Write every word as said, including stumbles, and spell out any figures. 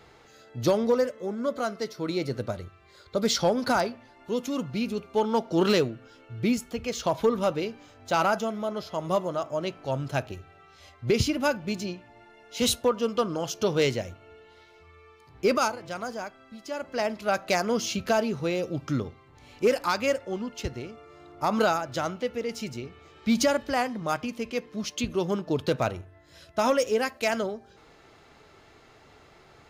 জঙ্গলের অন্য প্রান্তে ছড়িয়ে যেতে পারে। তবে সংখ্যায় প্রচুর বীজ উৎপন্ন করলেও বীজ থেকে সফলভাবে চারা জন্মানোর সম্ভাবনা অনেক কম থাকে। বেশিরভাগ বীজই শেষ পর্যন্ত নষ্ট হয়ে যায়। এবার জানা যাক পিচার প্ল্যান্টরা কেন শিকারী হয়ে উঠল। এর আগের অনুচ্ছেদে আমরা জানতে পেরেছি যে পিচার প্ল্যান্ট মাটি থেকে পুষ্টি গ্রহণ করতে পারে। তাহলে এরা কেন